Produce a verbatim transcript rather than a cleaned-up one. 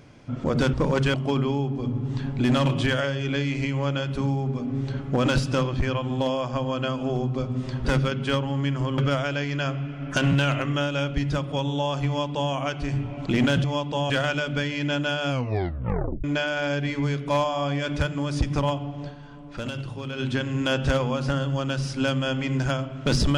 وتتوجه القلوب لنرجع إليه ونتوب ونستغفر الله ونؤوب. تفجر منه الب علينا أن نعمل بتقوى الله وطاعته لنجو جعل بيننا النار وقاية وسترا فندخل الجنة ونسلم منها.